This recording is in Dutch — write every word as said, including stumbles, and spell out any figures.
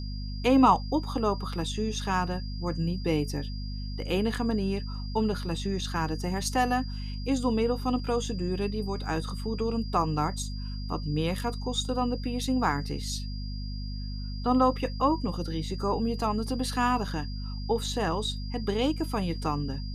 Eenmaal opgelopen glazuurschade wordt niet beter. De enige manier om de glazuurschade te herstellen is door middel van een procedure die wordt uitgevoerd door een tandarts, wat meer gaat kosten dan de piercing waard is. Dan loop je ook nog het risico om je tanden te beschadigen of zelfs het breken van je tanden,